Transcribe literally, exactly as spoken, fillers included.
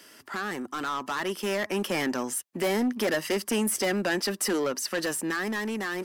Prime on all body care and candles. Then get a fifteen stem bunch of tulips for just nine ninety-nine